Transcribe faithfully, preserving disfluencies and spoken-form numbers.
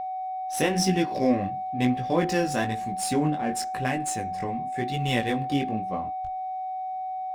Saint-Sully-Grand nimmt heute seine Funktion als Kleinzentrum für die nähere Umgebung wahr.